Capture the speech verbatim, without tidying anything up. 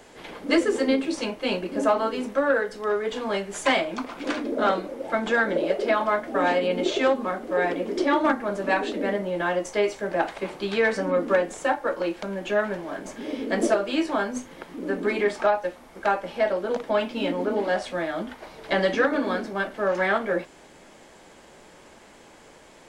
This is an interesting thing because although these birds were originally the same um, from Germany, a tail-marked variety and a shield-marked variety, the tail-marked ones have actually been in the United States for about fifty years and were bred separately from the German ones. And so these ones, the breeders got the, got the head a little pointy and a little less round, and the German ones went for a rounder